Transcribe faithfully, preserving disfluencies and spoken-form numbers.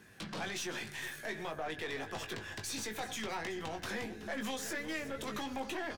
Allez chérie, aide-moi à barricader la porte. Si ces factures arrivent, entrez, elles vont saigner notre compte bancaire.